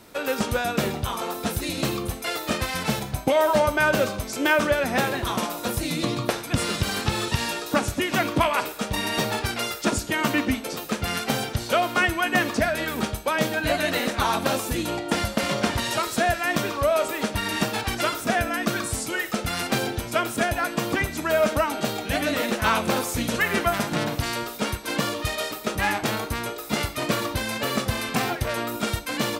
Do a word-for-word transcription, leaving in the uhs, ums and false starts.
It's smelling on the sea. Poor Romel smell real hell on the sea. Listen, prestige and power just can't be beat. Don't mind what them tell you by the living in of the sea. Some say life is rosy, some say life is sweet, some say that things real brown, living in of the sea. Really bad.